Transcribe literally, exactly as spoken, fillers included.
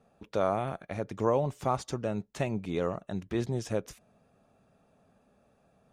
had grown faster than Tangier and business had